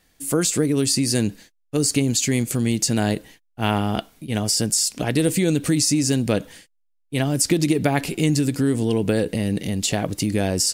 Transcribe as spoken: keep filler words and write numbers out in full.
First regular season post-game stream for me tonight. Uh, you know, since I did a few in the preseason, but you know, it's good to get back into the groove a little bit and, and chat with you guys